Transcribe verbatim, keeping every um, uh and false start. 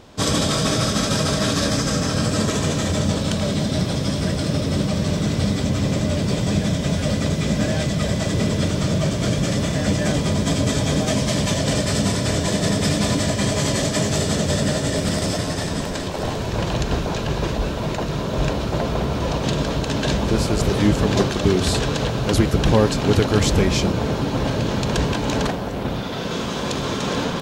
This is the view from the caboose as we depart Whittaker Station.